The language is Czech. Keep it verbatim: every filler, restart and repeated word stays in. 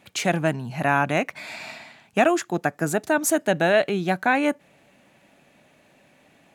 Červený Hrádek. Jaroušku, tak zeptám se tebe, jaká je